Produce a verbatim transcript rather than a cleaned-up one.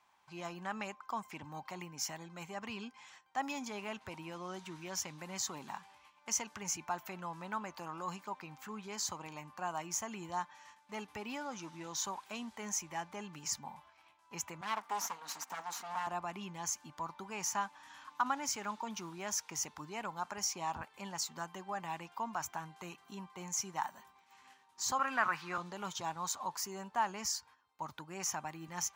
Y INAMED confirmó que al iniciar el mes de abril también llega el periodo de lluvias en Venezuela. Es el principal fenómeno meteorológico que influye sobre la entrada y salida del periodo lluvioso e intensidad del mismo. Este martes, en los estados Lara, Barinas y Portuguesa, amanecieron con lluvias que se pudieron apreciar en la ciudad de Guanare con bastante intensidad. Sobre la región de los llanos occidentales, Portuguesa, Barinas